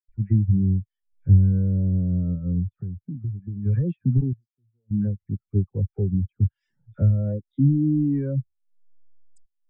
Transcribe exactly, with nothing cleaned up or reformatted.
різні дуже дивні речі, другий сезон Netflix виклав повністю. І